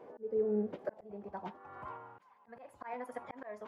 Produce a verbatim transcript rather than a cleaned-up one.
Dito yung identity ko. Mag-expire na sa September. So,